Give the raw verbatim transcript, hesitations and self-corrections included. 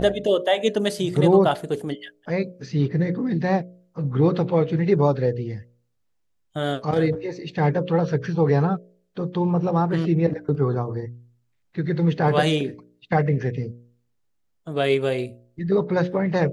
भी तो होता है कि तुम्हें सीखने को ग्रोथ, काफी कुछ मिल जाता एक सीखने को मिलता है, और ग्रोथ अपॉर्चुनिटी बहुत रहती है. है. और हाँ. इनकेस स्टार्टअप थोड़ा सक्सेस हो गया ना, तो तुम मतलब वहां पे हम्म. सीनियर लेवल पे हो जाओगे, क्योंकि तुम स्टार्टअप वही स्टार्टिंग से थे. वही वही ये देखो प्लस पॉइंट है.